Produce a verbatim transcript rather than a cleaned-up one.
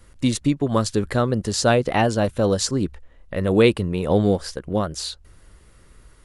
These people must have come into sight as I fell asleep, and awakened me almost at once.